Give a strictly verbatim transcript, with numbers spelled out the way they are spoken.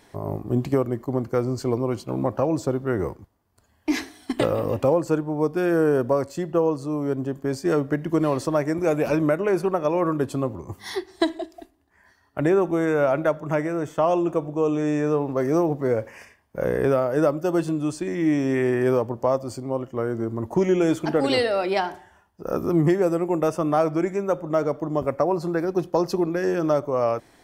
ఇంటికి ఎవరిని ఎక్కువ మంది కజిన్స్ వీళ్ళందరూ వచ్చినప్పుడు మా టవల్స్ సరిపోయావు. టవల్స్ సరిపోతే బాగా చీప్ టవల్స్ అని చెప్పేసి అవి పెట్టుకునేవాళ్ళు. సో నాకు ఎందుకు అది అది మెడలో వేసుకుని నాకు అలవాటు ఉండే చిన్నప్పుడు. అంటే ఏదో ఒక అంటే అప్పుడు నాకు ఏదో షాల్ కప్పుకోవాలి, ఏదో ఏదో ఒక ఏదో ఏదో అమితాబ్ బచ్చన్ చూసి ఏదో అప్పుడు పాత సినిమాలు ఇట్లా ఏదో మన కూలీలో వేసుకుంటాడు మేబీ అది అనుకుంటా. అసలు నాకు దొరికింది అప్పుడు. నాకు అప్పుడు మాకు టవల్స్ ఉండే కదా కొంచెం పలుచుకుండే నాకు